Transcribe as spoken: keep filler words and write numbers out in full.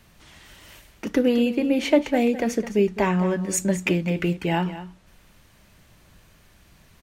Dydw i ddim eisiau dweud os ydw i dal yn ysmygu neu beidio.